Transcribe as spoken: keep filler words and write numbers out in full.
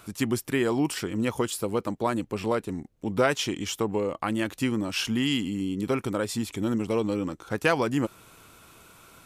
идти быстрее, лучше, и мне хочется в этом плане пожелать им удачи, и чтобы они активно шли, и не только на российский, но и на международный рынок. Хотя, Владимир...